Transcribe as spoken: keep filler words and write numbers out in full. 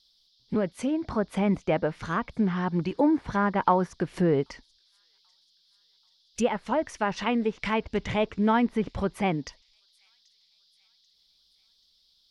Nur zehn Prozent der Befragten haben die Umfrage ausgefüllt. Die Erfolgswahrscheinlichkeit beträgt neunzig Prozent.